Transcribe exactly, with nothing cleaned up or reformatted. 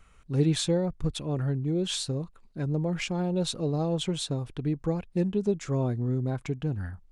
Lady Sarah puts on her newest silk, and the Marchioness allows herself to be brought into the drawing-room after dinner.